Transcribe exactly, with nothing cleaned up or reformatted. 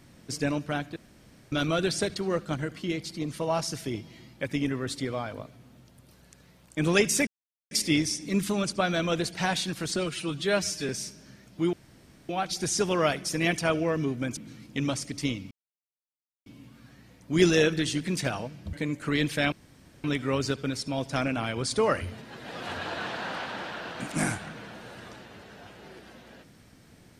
dental practice. My mother set to work on her P H D in philosophy at the University of Iowa. In the late sixties, influenced by my mother's passion for social justice, we watched the civil rights and anti-war movements in Muscatine. We lived, as you can tell, a Korean family grows up in a small town in Iowa story.